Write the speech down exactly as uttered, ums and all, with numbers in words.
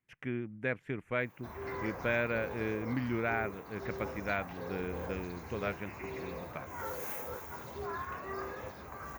que deve ser feito para melhorar a capacidade de, de toda a gente votar.